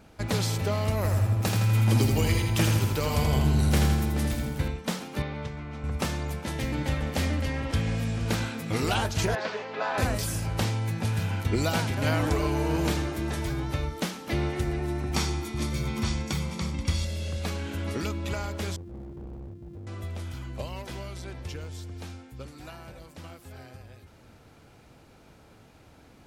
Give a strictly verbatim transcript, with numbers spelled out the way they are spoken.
Like a star on the way to the dawn. Like traffic lights, like an arrow. Look like a... Or was it just the light of my face?